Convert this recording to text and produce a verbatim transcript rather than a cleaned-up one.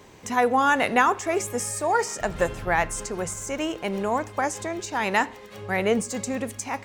Taiwan now traced the source of the threats to a city in northwestern China, where an Institute of Tech